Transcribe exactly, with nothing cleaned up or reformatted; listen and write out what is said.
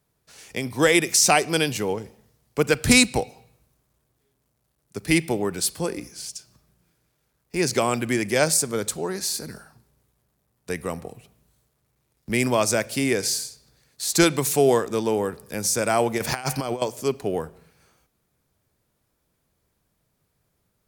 in great excitement and joy. But the people, the people were displeased. He has gone to be the guest of a notorious sinner, they grumbled. Meanwhile, Zacchaeus stood before the Lord and said, I will give half my wealth to the poor.